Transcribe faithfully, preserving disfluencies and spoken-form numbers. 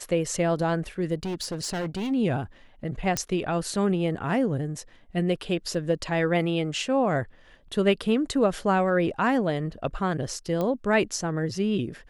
They sailed on through the deeps of Sardinia, and past the Ausonian islands, and the capes of the Tyrrhenian shore, till they came to a flowery island upon a still, bright summer's eve.